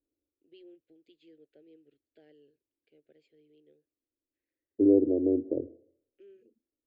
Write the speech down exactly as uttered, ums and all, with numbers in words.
vi un puntillismo también brutal que me pareció divino. El ornamental. Mm,